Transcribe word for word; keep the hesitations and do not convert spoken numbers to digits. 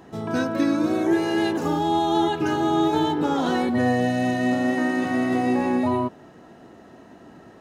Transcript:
The pure in heart know my name.